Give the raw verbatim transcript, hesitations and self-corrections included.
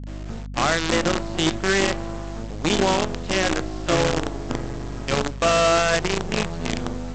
Our little secret, we won't tell a soul. Nobody needs to